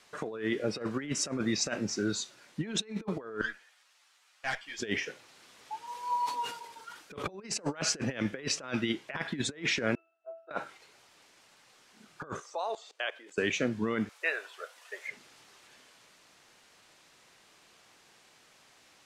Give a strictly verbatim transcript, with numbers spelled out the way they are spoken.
carefully as I read some of these sentences using the word accusation. The police arrested him based on the accusation of theft. Her false accusation ruined his reputation.